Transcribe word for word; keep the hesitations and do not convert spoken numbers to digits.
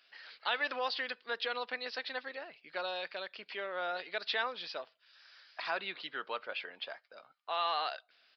I read the Wall Street Journal opinion section every day. You gotta gotta keep your uh, you gotta challenge yourself. How do you keep your blood pressure in check, though? Uh,